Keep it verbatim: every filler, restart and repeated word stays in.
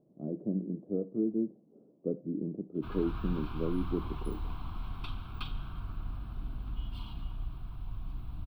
I can interpret it, but the interpretation is very difficult.